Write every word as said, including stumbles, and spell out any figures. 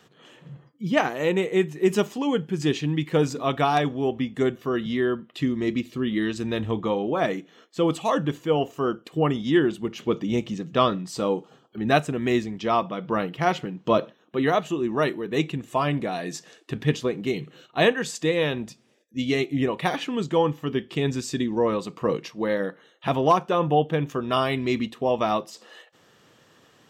Yeah, and it, it's it's a fluid position because a guy will be good for a year, two, maybe three years, and then he'll go away. So it's hard to fill for twenty years, which is what the Yankees have done. So, I mean, that's an amazing job by Brian Cashman. But but you're absolutely right, where they can find guys to pitch late in game. I understand the you know Cashman was going for the Kansas City Royals approach, where have a lockdown bullpen for nine, maybe twelve outs.